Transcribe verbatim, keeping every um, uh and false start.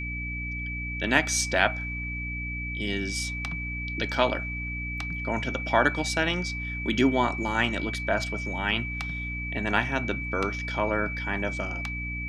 The next step is the color. Going to the particle settings, we do want line. It looks best with line. And then I had the birth color kind of a